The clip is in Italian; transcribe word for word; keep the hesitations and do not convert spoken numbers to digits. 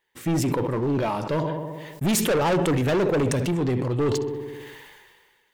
fisico prolungato, visto l'alto livello qualitativo dei prodotti